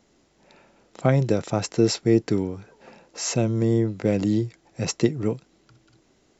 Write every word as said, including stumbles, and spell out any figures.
find the fastest way to Semai Valley Estate Road